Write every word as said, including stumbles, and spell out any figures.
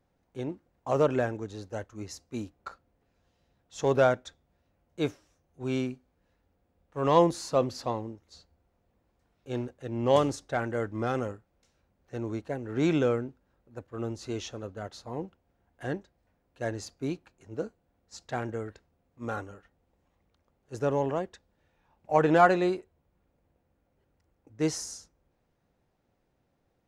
in other languages that we speak. So that if we pronounce some sounds in a non-standard manner, then we can relearn the pronunciation of that sound and can speak in the standard manner. Is that all right? Ordinarily, this